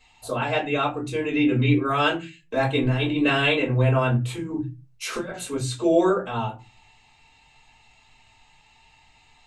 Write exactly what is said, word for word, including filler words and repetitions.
So I had the opportunity to meet Ron back in ninety-nine and went on two trips with SCORE. Uh,